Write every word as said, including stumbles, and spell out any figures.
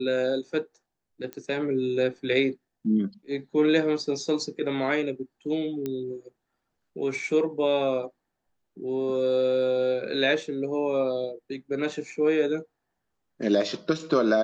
الفتة اللي بتتعمل في العيد، مم. يكون لها مثلا صلصة كده معينة بالثوم و- والشوربة والعيش اللي هو بيبقى ناشف شوية ده. العيش التوست ولا